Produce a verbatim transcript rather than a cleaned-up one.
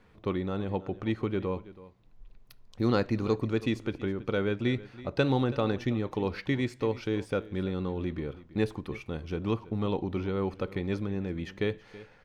ktorí na neho po príchode do United v roku dvetisícpäť prevedli a ten momentálne činí okolo štyristošesťdesiat miliónov libier. Neskutočné, že dlh umelo udržiavajú v takej nezmenenej výške